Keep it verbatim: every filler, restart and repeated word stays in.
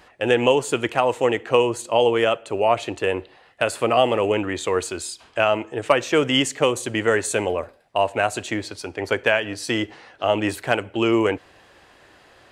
And then most of the California coast all the way up to Washington has phenomenal wind resources. Um, and if I show the East Coast to be very similar, off Massachusetts and things like that, you see um, these kind of blue and